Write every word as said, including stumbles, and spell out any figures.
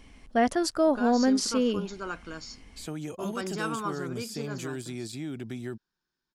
Let us go home and see. So you owe it to those wearing the same jersey as you to be your